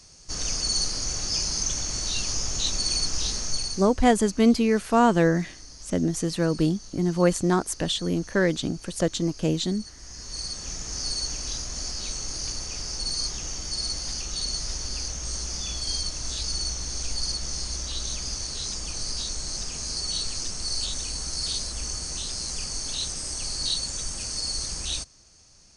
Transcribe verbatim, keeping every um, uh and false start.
"Lopez has been to your father," said Missus Roby, in a voice not specially encouraging for such an occasion.